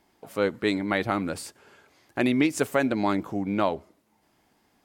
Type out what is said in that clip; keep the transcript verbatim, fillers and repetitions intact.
for being made homeless. And he meets a friend of mine called Noel.